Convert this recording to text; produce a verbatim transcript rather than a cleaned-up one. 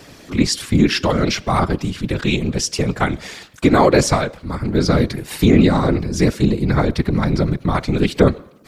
möglichst viel Steuern spare, die ich wieder reinvestieren kann. Genau deshalb machen wir seit vielen Jahren sehr viele Inhalte gemeinsam mit Martin Richter.